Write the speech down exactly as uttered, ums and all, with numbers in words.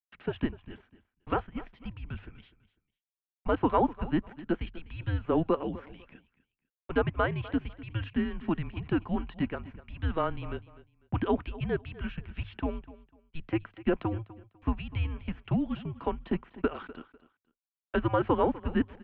Verständnis. Was ist die Bibel für mich? Mal vorausgesetzt, dass ich die Bibel sauber auslege. Und damit meine ich, dass ich Bibelstellen vor dem Hintergrund der ganzen Bibel wahrnehme und auch die innerbiblische Gewichtung, die Textgattung sowie den historischen Kontext beachte. Also mal vorausgesetzt,